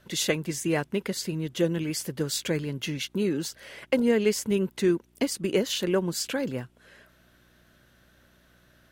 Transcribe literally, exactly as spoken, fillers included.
Tushenk is Ziatnik, a senior journalist at the Australian Jewish News, and you're listening to S B S Shalom Australia.